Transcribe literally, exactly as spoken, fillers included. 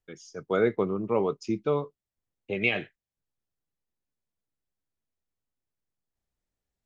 pues se puede con un robotcito, genial.